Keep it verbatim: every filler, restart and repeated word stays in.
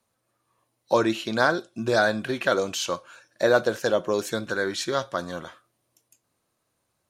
Original de Enrique Alonso, es la tercera producción televisiva española.